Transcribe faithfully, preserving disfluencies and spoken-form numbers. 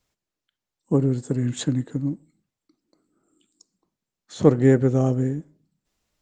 ഓരോരുത്തരെയും ക്ഷണിക്കുന്നു. സ്വർഗീയ പിതാവേ,